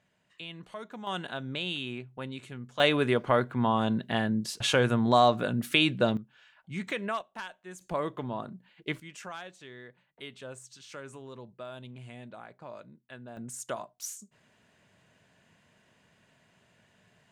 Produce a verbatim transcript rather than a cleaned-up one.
In Pokemon are Me, when you can play with your Pokemon and show them love and feed them, you cannot pat this Pokemon. If you try to, it just shows a little burning hand icon and then stops.